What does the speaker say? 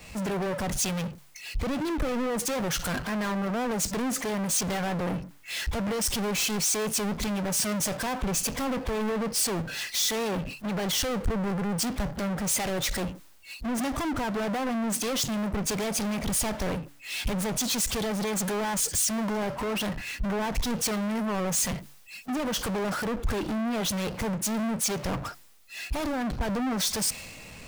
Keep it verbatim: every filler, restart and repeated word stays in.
С другой картины. Перед ним появилась девушка, она умывалась, брызгая на себя водой. Поблескивающие в свете утреннего солнца капли стекали по ее лицу, шее, небольшой упругой груди под тонкой сорочкой. Незнакомка обладала нездешней, но притягательной красотой. Экзотический разрез глаз, смуглая кожа, гладкие темные волосы. Девушка была хрупкой и нежной, как дивный цветок. Эрланд подумал, что